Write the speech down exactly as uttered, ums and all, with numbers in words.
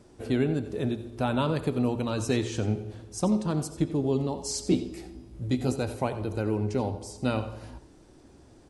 If you're in the, in the dynamic of an organisation, sometimes people will not speak because they're frightened of their own jobs. Now,